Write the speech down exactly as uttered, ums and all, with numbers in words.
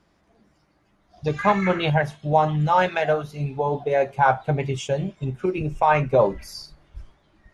The company has won nine medals in World Beer Cup competition, including five golds.